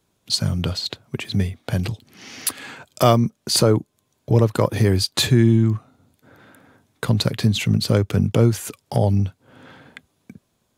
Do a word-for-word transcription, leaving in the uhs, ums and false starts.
Sound Dust, which is me, Pendle. Um, so what I've got here is two Kontakt instruments open, both on